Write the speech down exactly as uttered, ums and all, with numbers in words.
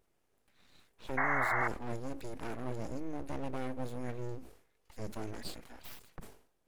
هنوز معایبی برای این مدل برگزاری پیدا نشده است.